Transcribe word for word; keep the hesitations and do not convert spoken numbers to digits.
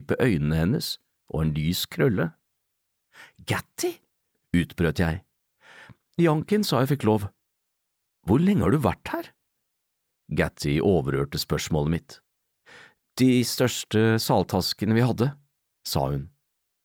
på øynene hennes og en lys krølle. «Gatty!» utbrøt jeg. «Jankin sa jeg fikk lov.» «Hvor lenge har du vært her?» Gatty overhørte spørsmålet mitt. «De største saltaskene vi hadde», sa hun.